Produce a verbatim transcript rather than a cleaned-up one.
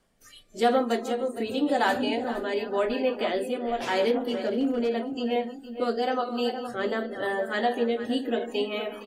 जब हम बच्चे को फीडिंग कराते हैं तो हमारी बॉडी में कैल्शियम और आयरन की कमी होने लगती है। तो अगर हम अपनी खाना खाना पीना ठीक रखते हैं,